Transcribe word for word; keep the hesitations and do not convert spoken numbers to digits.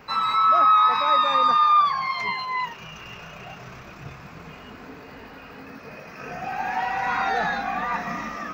Bye-bye na.